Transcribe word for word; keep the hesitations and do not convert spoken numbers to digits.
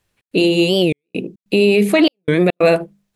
Y, y fue lindo, en verdad.